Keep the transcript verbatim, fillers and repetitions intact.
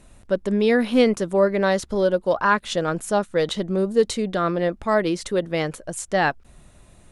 But the mere hint of organized political action on suffrage had moved the two dominant parties to advance a step.